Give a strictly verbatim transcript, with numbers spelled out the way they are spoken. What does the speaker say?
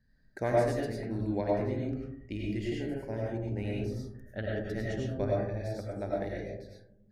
Concepts include widening, the addition of climbing lanes, and a potential bypass of Lafayette.